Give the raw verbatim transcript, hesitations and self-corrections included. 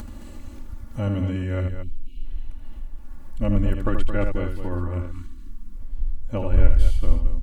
I'm in the uh, I'm in the approach pathway for uh, L A X, so